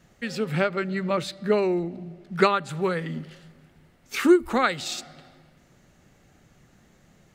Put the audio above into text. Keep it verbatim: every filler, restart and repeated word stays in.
ways of heaven, you must go God's way through Christ.